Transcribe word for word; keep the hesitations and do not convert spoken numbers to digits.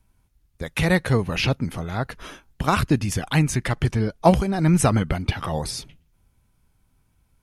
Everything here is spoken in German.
Der Kadakover Schattenverlag brachte diese Einzelkapitel auch in einem Sammelband heraus.